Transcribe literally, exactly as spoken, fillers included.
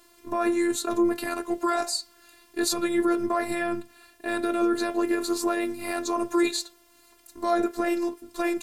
My use of a mechanical press is something you've written by hand, and another example he gives is laying hands on a priest. By the plain, plain